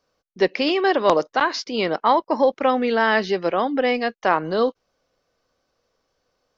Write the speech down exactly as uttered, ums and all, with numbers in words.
De Keamer wol de tastiene alkoholpromillaazje werombringe ta nul komma fiif.